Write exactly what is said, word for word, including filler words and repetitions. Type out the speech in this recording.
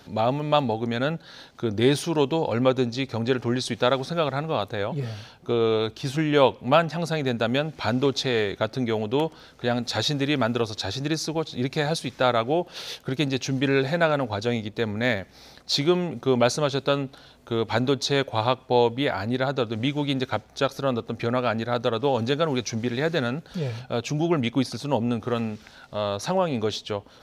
마음만 먹으면은 그 내수로도 얼마든지 경제를 돌릴 수 있다라고 생각을 하는 것 같아요. 예. 그 기술력만 향상이 된다면 반도체 같은 경우도 그냥 자신들이 만들어서 자신들이 쓰고 이렇게 할 수 있다라고 그렇게 이제 준비를 해나가는 과정이기 때문에 지금 그 말씀하셨던 그 반도체 과학법이 아니라 하더라도 미국이 이제 갑작스러운 어떤 변화가 아니라 하더라도 언젠가는 우리가 준비를 해야 되는 예. 어, 중국을 믿고 있을 수는 없는 그런 어, 상황인 것이죠.